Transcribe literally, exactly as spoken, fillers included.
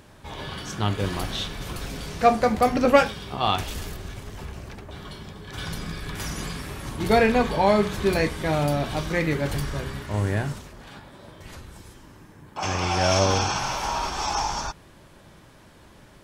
It's not doing much. Come, come, come to the front! Ah. You got enough orbs to like uh, upgrade your weapons. Oh yeah? There you go.